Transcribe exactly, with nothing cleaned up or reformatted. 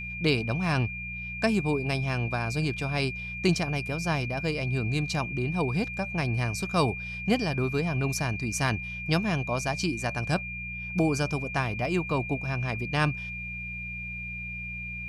để đóng hàng. Các hiệp hội ngành hàng và doanh nghiệp cho hay, tình trạng này kéo dài đã gây ảnh hưởng nghiêm trọng đến hầu hết các ngành hàng xuất khẩu, nhất là đối với hàng nông sản, thủy sản, nhóm hàng có giá trị gia tăng thấp. Bộ Giao thông Vận tải đã yêu cầu Cục Hàng hải Việt Nam